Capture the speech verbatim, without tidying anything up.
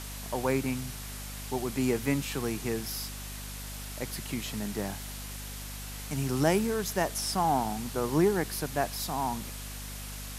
awaiting what would be eventually his execution and death. And he layers that song, the lyrics of that song,